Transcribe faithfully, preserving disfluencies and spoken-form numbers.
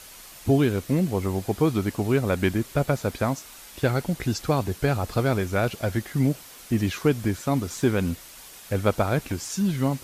Pour y répondre, je vous propose de découvrir la B D Papa Sapiens, qui raconte l'histoire des pères à travers les âges avec humour et les chouettes dessins de Sévanie. Elle va paraître le six juin